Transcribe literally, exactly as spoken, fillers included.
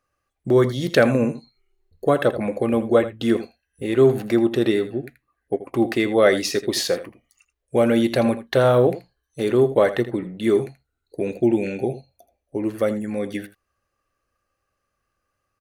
Bw'ogiyitamu kwata ku mukono gwa ddyo era ovuge butereevu okutuuka ebwayise ku ssatu. Wano yita mu ttaawo era okwate ku ddyo ku nkulungo oluvannyuma ogive.